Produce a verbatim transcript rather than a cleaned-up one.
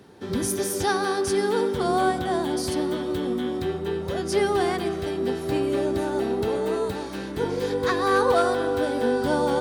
Miss the sun to avoid the storm. Would do anything to feel the warmth. I wanna